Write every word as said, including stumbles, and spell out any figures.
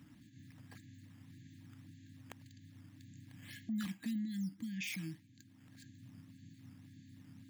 Наркоман Паша.